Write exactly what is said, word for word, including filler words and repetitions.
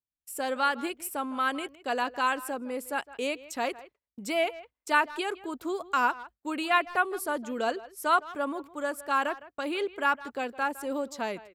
सर्वाधिक सम्मानित कलाकारसभमे सँ एक छथि जे चाक्यर कूथू आ कुडियाट्टम सँ जुड़ल सभ प्रमुख पुरस्कारक पहिल प्राप्तकर्ता सेहो छथि।